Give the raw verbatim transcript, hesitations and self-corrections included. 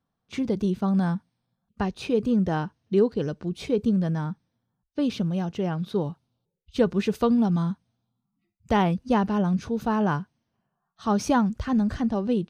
知的地方呢？把确定的留给了不确定的呢？为什么要这样做？这不是疯了吗？但亚巴郎出发了，好像他能看到未